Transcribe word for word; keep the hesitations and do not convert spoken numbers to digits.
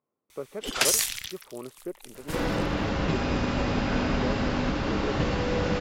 تۄہہِ چھا خبر یہِ فونَس پٮ۪ٹھ اِنٹرنیٹ